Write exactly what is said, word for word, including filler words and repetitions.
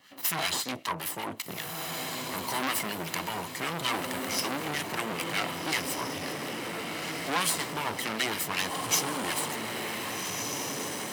tvärsnitt av befolkningen. De kommer från olika bakgrund, har olika personligheter och olika erfarenheter. Oavsett bakgrund, erfarenhet och personlighet